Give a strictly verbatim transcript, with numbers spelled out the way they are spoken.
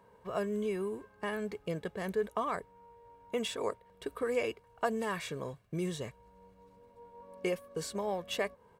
a new and independent art. In short, to create a national music. If the small Czech